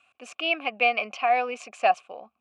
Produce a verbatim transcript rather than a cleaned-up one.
The scheme had been entirely successful.